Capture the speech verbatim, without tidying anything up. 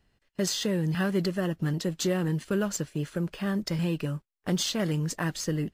has shown how the development of German philosophy from Kant to Hegel, and Schelling's absolute